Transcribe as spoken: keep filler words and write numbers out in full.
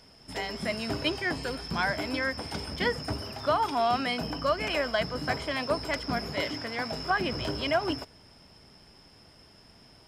And you think you're so smart, and you're just go home and go get your liposuction and go catch more fish because you're bugging me, you know? We